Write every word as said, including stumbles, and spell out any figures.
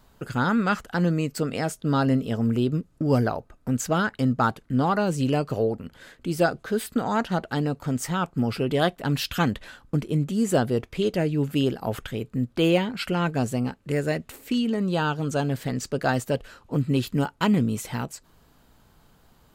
Gram macht Annemie zum ersten Mal in ihrem Leben Urlaub. Und zwar in Bad Norder-Sieler-Groden. Dieser Küstenort hat eine Konzertmuschel direkt am Strand. Und in dieser wird Peter Juwel auftreten, der Schlagersänger, der seit vielen Jahren seine Fans begeistert und nicht nur Annemies Herz,